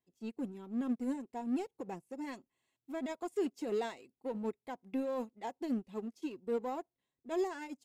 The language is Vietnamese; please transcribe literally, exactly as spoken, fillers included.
vị trí của nhóm năm thứ hạng cao nhất của bảng xếp hạng và đã có sự trở lại của một cặp duo đã từng thống trị Billboard. Đó là ai